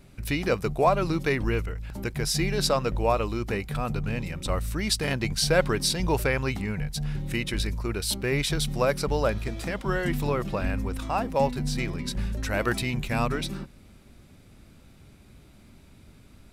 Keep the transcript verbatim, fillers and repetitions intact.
feet of the Guadalupe River, the Casitas on the Guadalupe condominiums are freestanding separate single-family units. Features include a spacious, flexible, and contemporary floor plan with high vaulted ceilings, travertine counters,